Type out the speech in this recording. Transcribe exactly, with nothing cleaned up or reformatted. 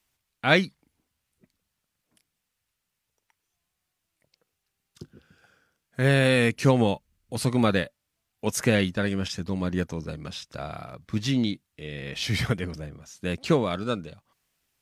はい。えー、今日も遅くまでお付き合いいただきましてどうもありがとうございました。無事に、えー、終了でございます。で、今日はあれなんだよ。